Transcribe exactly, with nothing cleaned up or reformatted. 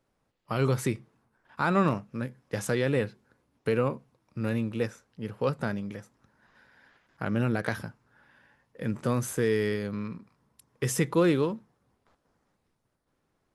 Algo así. Ah, no, no, no, ya sabía leer, pero no en inglés. Y el juego estaba en inglés, al menos en la caja. Entonces, mm, ese código